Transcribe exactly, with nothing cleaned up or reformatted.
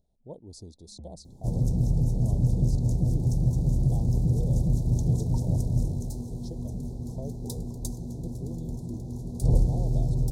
What was his disgust, however, on tasting food, he found the bread made of chalk, the chicken, cardboard, and the brilliant fruit, a alabaster